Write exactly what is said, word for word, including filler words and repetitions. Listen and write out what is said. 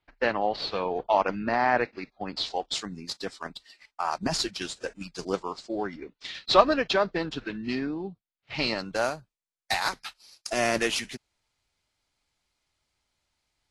then also automatically points folks from these different uh, messages that we deliver for you. So I'm going to jump into the new Panda app, and as you can